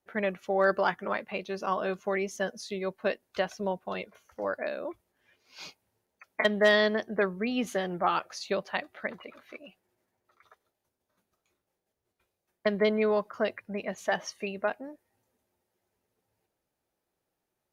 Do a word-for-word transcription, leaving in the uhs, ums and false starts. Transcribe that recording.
printed four black and white pages, all owe forty cents, so you'll put decimal point four zero. And then the reason box, you'll type printing fee. And then you will click the assess fee button.